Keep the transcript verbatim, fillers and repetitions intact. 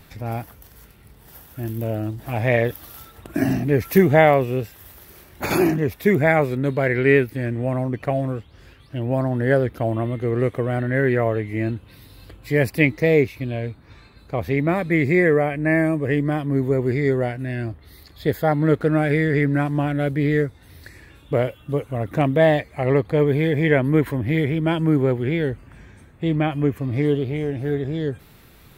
Right. And uh, I had, there's two houses. There's two houses nobody lives in, one on the corner and one on the other corner. I'm going to go look around in their yard again, just in case, you know, because he might be here right now, but he might move over here right now. See, if I'm looking right here, he not, might not be here. But, but when I come back, I look over here, he doesn't move from here. He might move over here. He might move from here to here and here to here.